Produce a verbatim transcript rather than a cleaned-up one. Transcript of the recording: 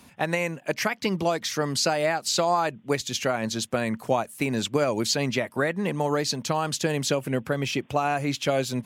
And then attracting blokes from, say, outside West Australians has been quite thin as well. We've seen Jack Redden in more recent times turn himself into a premiership player. He's chosen